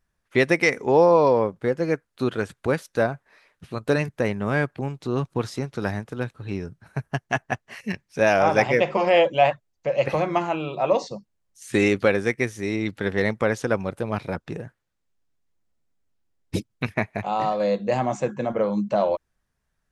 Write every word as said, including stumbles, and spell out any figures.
Fíjate que, oh, fíjate que tu respuesta fue un treinta y nueve punto dos por ciento, la gente lo ha escogido. O sea, o Ah, la sea gente que escoge, la, escoge más al, al oso. sí, parece que sí, prefieren parece la muerte más rápida. A ver, déjame hacerte una pregunta ahora.